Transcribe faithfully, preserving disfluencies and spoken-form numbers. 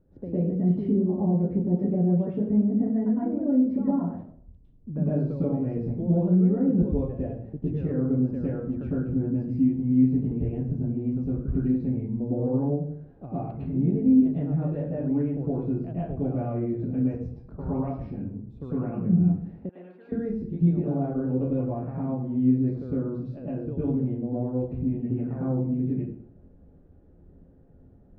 space and to all the people together worshiping, and then ideally to God. That is so amazing. Well, and you write in the book that the cherubim and seraphim church movements use music and dance as a means of producing a moral uh, community, and how that, that reinforces ethical values amidst corruption surrounding them. And I'm curious if you can elaborate a little bit about how music serves as building a moral community and how music